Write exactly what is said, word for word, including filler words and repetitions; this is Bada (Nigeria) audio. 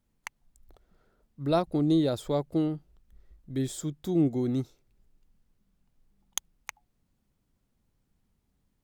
Blakun ni yaswakun besutu nggoni.